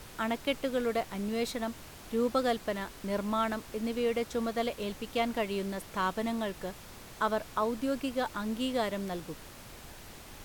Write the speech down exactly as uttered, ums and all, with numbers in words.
അണക്കെട്ടുകളുടെ അന്വേഷണം, രൂപകൽപ്പന, നിർമ്മാണം എന്നിവയുടെ ചുമതല ഏൽപ്പിക്കാൻ കഴിയുന്ന സ്ഥാപനങ്ങൾക്ക് അവർ ഔദ്യോഗിക അംഗീകാരം നൽകും.